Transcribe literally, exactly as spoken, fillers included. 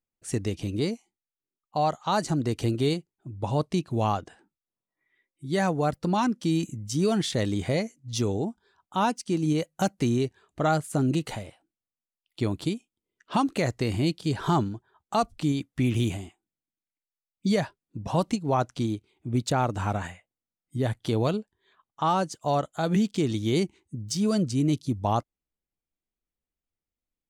से देखेंगे और आज हम देखेंगे भौतिकवाद। यह वर्तमान की जीवन शैली है जो आज के लिए अति प्रासंगिक है, क्योंकि हम कहते हैं कि हम अब की पीढ़ी हैं। यह भौतिकवाद की विचारधारा है। यह केवल आज और अभी के लिए जीवन जीने की बात